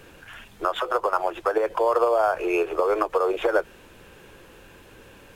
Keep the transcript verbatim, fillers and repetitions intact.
Nosotros con la Municipalidad de Córdoba y el gobierno provincial